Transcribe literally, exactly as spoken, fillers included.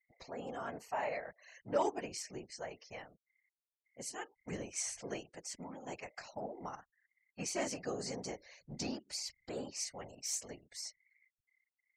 plane on fire. Nobody sleeps like him. It's not really sleep. It's more like a coma. He says he goes into deep space when he sleeps.